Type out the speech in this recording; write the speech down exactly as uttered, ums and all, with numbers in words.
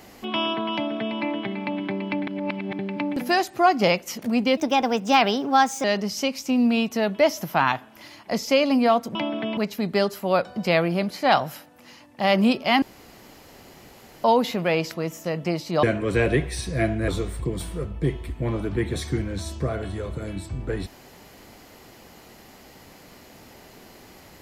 The first project we did together with Jerry was uh, the sixteen meter Bestevaar, a sailing yacht which we built for Jerry himself. And he ended ocean race with uh, this yacht. That was Addicks, and was of course a big, one of the biggest schooners private yacht owners based.